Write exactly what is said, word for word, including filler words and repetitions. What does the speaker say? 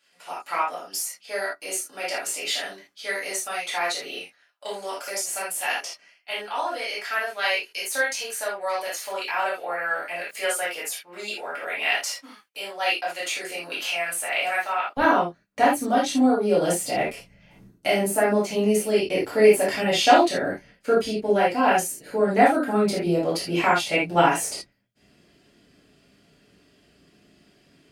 problems. Here is my devastation. Here is my tragedy. Oh, look, there's the sunset. And all of it, it kind of like, it sort of takes a world that's fully out of order and it feels like it's reordering it in light of the true thing we can say. And I thought, wow, that's much more realistic. And simultaneously, it creates a kind of shelter for people like us who are never going to be able to be hashtag blessed.